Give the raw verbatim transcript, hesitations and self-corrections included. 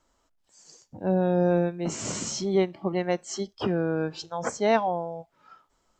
Euh, mais s'il y a une problématique euh, financière, on,